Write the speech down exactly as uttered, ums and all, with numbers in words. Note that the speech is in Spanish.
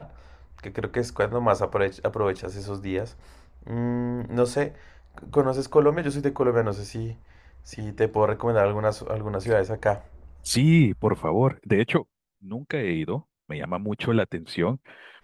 que creo que es cuando más aprove- aprovechas esos días. Mm, no sé, ¿conoces Colombia? Yo soy de Colombia, no sé si, si te puedo recomendar algunas, algunas ciudades acá. Sí, por favor. De hecho, nunca he ido. Me llama mucho la atención